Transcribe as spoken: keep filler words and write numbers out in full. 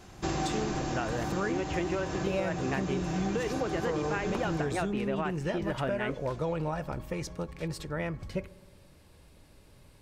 知道对不对？因为全球的资金都在停看听，所以如果假设礼拜一要涨要跌的话，其实很难。Or going live on Facebook, Instagram, TikTok.